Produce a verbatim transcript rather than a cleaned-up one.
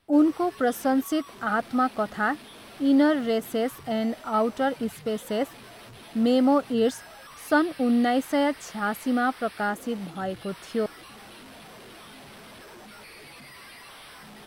उनको प्रशंसित आत्मकथा inner races and outer spaces, memoirs सन् उन्नाइस सय छयासीमा प्रकाशित भएको थियो।